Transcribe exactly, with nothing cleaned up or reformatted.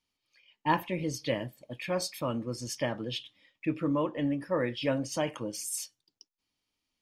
After his death, a trust fund was established to promote and encourage young cyclists.